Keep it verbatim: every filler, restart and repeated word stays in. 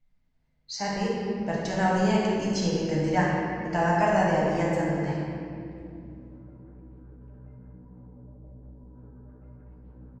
Sarri, pertsona horiek itxi egiten dira, eta bakardadea bilatzen dute.